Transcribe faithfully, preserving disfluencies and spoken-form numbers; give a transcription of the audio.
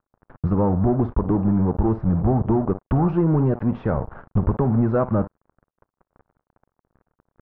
Звал Богу с подобными вопросами. Бог долго тоже ему не отвечал, но потом внезапно